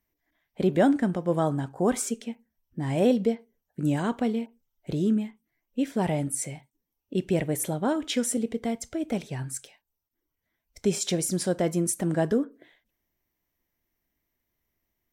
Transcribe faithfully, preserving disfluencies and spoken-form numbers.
Ребенком побывал на Корсике, на Эльбе, в Неаполе, Риме и Флоренции, и первые слова учился лепетать по-итальянски. В тысяча восемьсот одиннадцатом году